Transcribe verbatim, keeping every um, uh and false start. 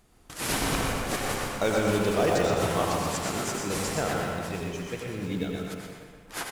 Also eine Dreiteilung macht das Ganze Laternen mit den entsprechenden Liedern.